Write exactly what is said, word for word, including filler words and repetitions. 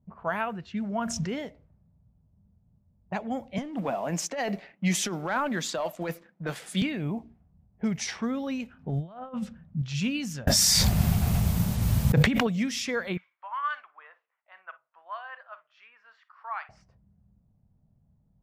crowd that you once did. That won't end well. Instead, you surround yourself with the few who truly love Jesus. The people you share a bond with in the blood of Jesus Christ.